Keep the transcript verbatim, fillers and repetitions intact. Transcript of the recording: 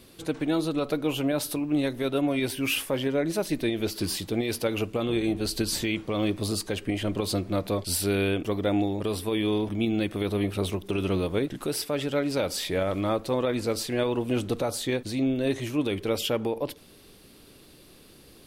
Te pieniądze dlatego, że miasto Lublin, jak wiadomo, jest już w fazie realizacji tej inwestycji. To nie jest tak, że planuje inwestycje i planuje pozyskać pięćdziesiąt procent na to z programu rozwoju gminnej, powiatowej infrastruktury drogowej, tylko jest w fazie realizacji, a na tą realizację miało również dotacje z innych źródeł i teraz trzeba było od